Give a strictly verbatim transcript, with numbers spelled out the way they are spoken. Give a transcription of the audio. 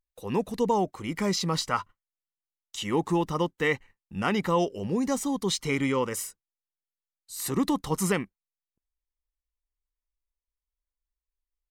この言葉を繰り返しました。記憶をたどって何かを思い出そうとしているようです。すると突然、